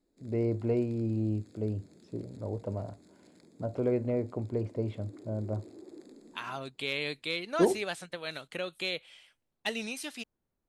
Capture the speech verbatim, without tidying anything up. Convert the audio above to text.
de Play, Play, sí, me gusta más, más todo lo que tiene que ver con PlayStation, la verdad. Ah, ok, ok. No, ¿Tú? sí, bastante bueno. Creo que al inicio,